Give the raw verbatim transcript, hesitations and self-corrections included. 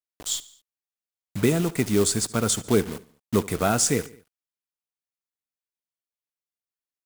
Vea lo que Dios es para su pueblo, lo que va a hacer.